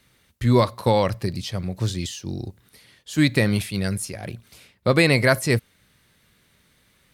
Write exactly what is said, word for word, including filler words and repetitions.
più accorte, diciamo così, su, sui temi finanziari. Va bene, grazie.